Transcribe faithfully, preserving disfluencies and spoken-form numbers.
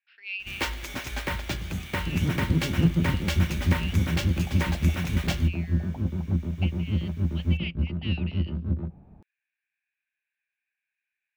created.